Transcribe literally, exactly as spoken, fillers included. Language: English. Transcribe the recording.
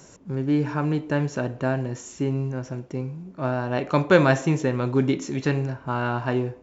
maybe how many times I done a sin or something uh like compare my sins and my good deeds which one uh higher